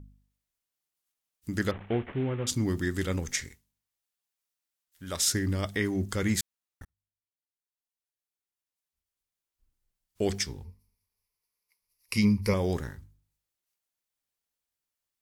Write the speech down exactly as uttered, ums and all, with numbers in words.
De las ocho a las nueve de la noche. La cena eucarística. ocho. Quinta hora.